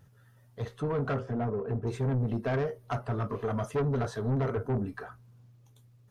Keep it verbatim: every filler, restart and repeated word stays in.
Estuvo encarcelado en prisiones militares hasta la proclamación de la Segunda República.